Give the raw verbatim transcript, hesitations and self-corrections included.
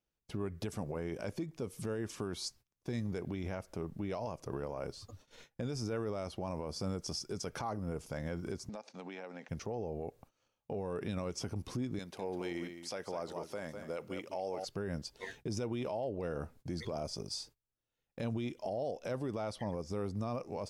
through a different way. I think the very first thing that we have to, we all have to realize, and this is every last one of us, and it's a, it's a cognitive thing. It, it's nothing that we have any control over, or, you know, it's a completely and totally, totally psychological, psychological thing, thing that we that all experience, is that we all wear these glasses. And we all, every last one of us, there is not a